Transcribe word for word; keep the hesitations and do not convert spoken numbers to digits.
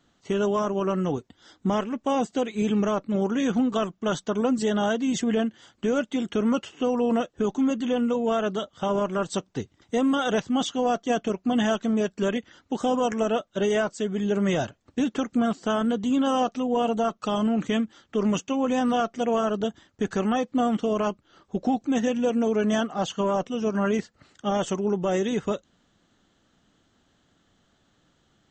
Tedawar bolanlygy. Marly pastor İlmurat Nurlyň galplaşdyrylan jenaýat işi bilen dört ýyl türme tutulgyna höküm edilenligi barada habarlar çykdy. Emma Resmaşgawatya Türkmen häkimiýetleri bu habarlara reaksiýa bildirmeýär. Biz Türkmenistanyň din azatlygy barada kanun hem durmuşda bolan zatlar barada pikirini aýtmagyny sorap, hukuk meselelerini öwrenýän Aşgabatly jurnalist Aşyr Ulubayriýew